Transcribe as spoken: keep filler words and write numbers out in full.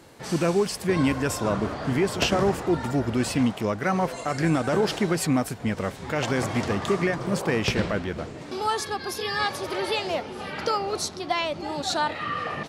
Удовольствие не для слабых. Вес шаров от двух до семи килограммов, а длина дорожки восемнадцать метров. Каждая сбитая кегля – настоящая победа. Можно посоревноваться с друзьями, кто лучше кидает ну, шар.